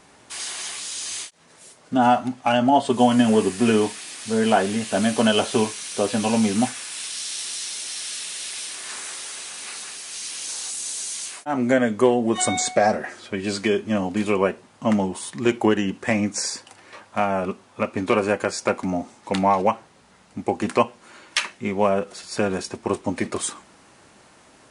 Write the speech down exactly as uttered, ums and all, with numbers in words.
Now I'm also going in with the blue very lightly, también con el azul, estoy haciendo lo mismo. I'm gonna go with some spatter, so you just get, you know, these are like almost liquidy paints. Uh, la pintura ya casi está como, como agua, un poquito, y voy a hacer este puros puntitos.